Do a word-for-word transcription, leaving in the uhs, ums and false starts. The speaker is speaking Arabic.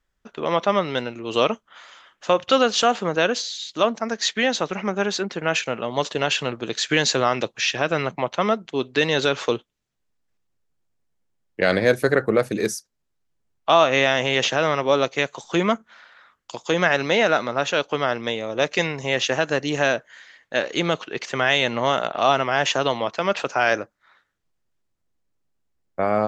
بتبقى معتمد من الوزارة. فبتقدر تشتغل في مدارس. لو انت عندك اكسبيرينس هتروح مدارس انترناشونال او مالتي ناشونال بالاكسبيرينس اللي عندك والشهادة انك معتمد والدنيا زي الفل. يعني هي الفكرة كلها في الاسم. اه هي يعني هي شهادة، ما انا بقول لك هي كقيمة كقيمة علمية لا ملهاش أي قيمة علمية، ولكن هي شهادة ليها آه، قيمة اجتماعية، إن هو اه أنا معايا شهادة ومعتمد فتعالى.